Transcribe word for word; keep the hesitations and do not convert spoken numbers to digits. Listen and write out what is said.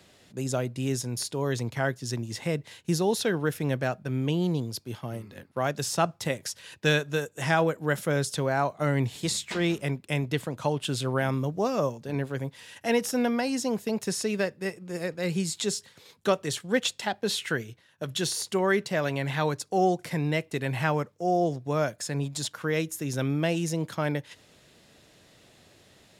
these ideas and stories and characters in his head, he's also riffing about the meanings behind it, right? The subtext, the the how it refers to our own history and, and different cultures around the world and everything. And it's an amazing thing to see that, that, that he's just got this rich tapestry of just storytelling and how it's all connected and how it all works. And he just creates these amazing kind of...